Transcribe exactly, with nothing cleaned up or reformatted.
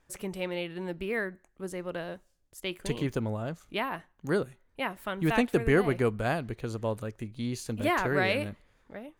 contaminated and the beer was able to stay clean. To keep them alive? Yeah. Really? Yeah, fun fact. You would think the beer would go bad because of all like the yeast and bacteria yeah, right? in it. Right.